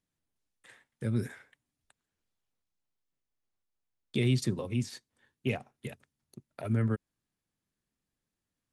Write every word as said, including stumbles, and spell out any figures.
That was, yeah, he's too low. He's, yeah, yeah. I remember